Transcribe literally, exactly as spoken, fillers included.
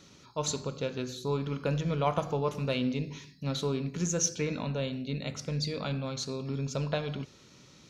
of superchargers, so it will consume a lot of power from the engine, uh, so increase the strain on the engine, expensive and noise. So during some time it will